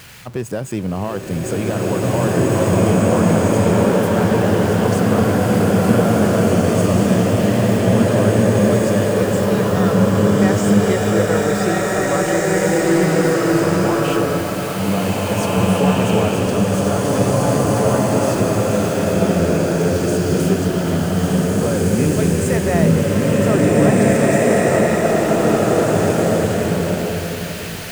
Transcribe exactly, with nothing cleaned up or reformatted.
That's even a hard thing. So you got to work harder to get organized. That's the gift you ever received from Marshall. Marshall, like, as performance-wise, it's only stuff like this shit. But you said that he told you what?